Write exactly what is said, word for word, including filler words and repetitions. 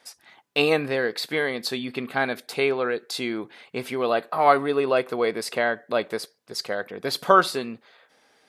and their experience, so you can kind of tailor it to, if you were like, oh, I really like the way this character, like this this character, this person